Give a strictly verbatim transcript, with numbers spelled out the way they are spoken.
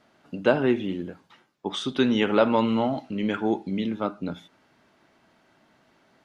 Dharréville, pour soutenir l'amendement numéro mille vingt-neuf.